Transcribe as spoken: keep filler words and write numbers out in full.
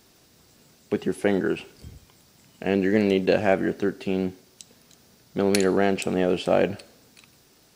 with your fingers. And you're going to need to have your thirteen millimeter wrench on the other side.